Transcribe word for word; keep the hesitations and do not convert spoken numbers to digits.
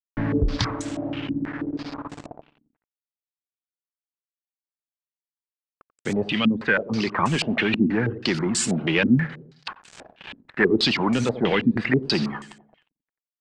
Wenn jetzt jemand aus der anglikanischen Kirche hier gewesen wäre, der wird sich wundern, dass wir heute dieses Lied singen.